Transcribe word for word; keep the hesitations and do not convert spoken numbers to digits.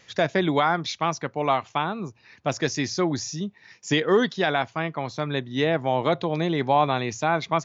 tout à fait louable. Je pense que pour leurs fans, parce que c'est ça aussi, c'est eux qui, à la fin, consomment le billet, vont retourner les voir dans les salles. Je pense